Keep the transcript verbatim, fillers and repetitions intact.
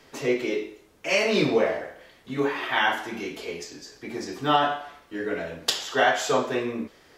Take it anywhere, you have to get cases, because if not, you're gonna scratch something,